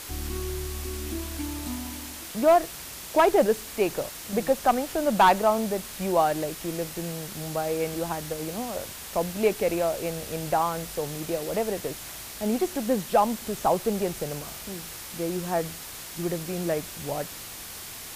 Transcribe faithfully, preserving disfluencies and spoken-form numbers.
You're quite a risk taker, because coming from the background that you are, like you lived in Mumbai and you had the, you know, probably a career in, in dance or media, whatever it is, and you just took this jump to South Indian cinema, mm. where you had, you would have been like, what?